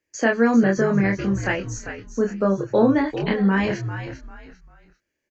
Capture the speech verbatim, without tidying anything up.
several Mesoamerican sites, with both Olmec and Maya